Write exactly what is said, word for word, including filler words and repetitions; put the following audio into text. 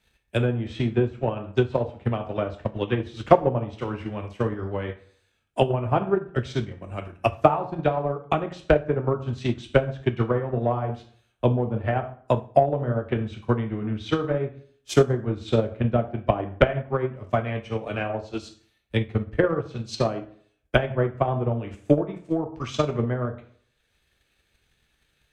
And then you see this one. This also came out the last couple of days. There's a couple of money stories you want to throw your way. A one hundred, excuse me, one hundred, a one thousand dollars unexpected emergency expense could derail the lives of more than half of all Americans, according to a new survey. Survey was uh, conducted by Bankrate, a financial analysis and comparison site. Bankrate found that only forty-four percent of Americans